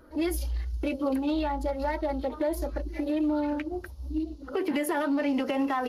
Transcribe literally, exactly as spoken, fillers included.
Yes, pribumi yang ceria dan cerdas seperti dirimu. Aku juga sangat merindukan kalian.